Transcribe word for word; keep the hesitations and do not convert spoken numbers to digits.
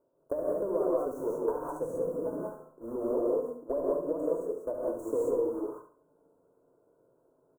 Then the righteousness answered him, Lord, when was it that we saw you?